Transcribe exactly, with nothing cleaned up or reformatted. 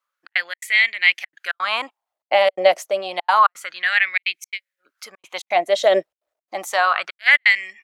I listened and I kept going. And next thing you know, I said, you know what, I'm ready to, to make this transition. And so I did, and